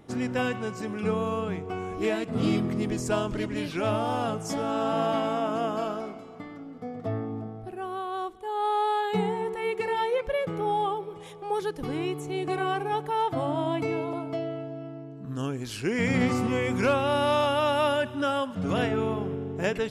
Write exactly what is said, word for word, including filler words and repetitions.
Летать над землей и одним к небесам приближаться. Правда, это игра, и притом может выйти игра роковая. Но и с жизнью играть нам вдвоем — это